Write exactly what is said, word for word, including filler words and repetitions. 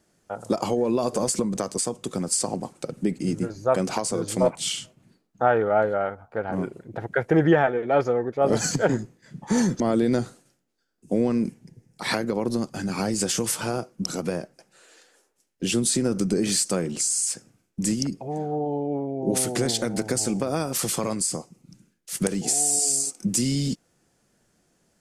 لا، هو اللقطة أصلا بتاعت إصابته كانت صعبة، بتاعت بيج إي دي كانت بالظبط حصلت في بالظبط. ماتش. ايوه ايوه أيوة، فاكرها آه. انت فكرتني بيها للاسف، ما كنتش عايز أفتكرها. ما علينا. عموما حاجة برضه أنا عايز أشوفها بغباء، جون سينا ضد ايجي ستايلز دي، وفي كلاش ات ذا كاسل اوه بقى في فرنسا، في باريس اوه دي.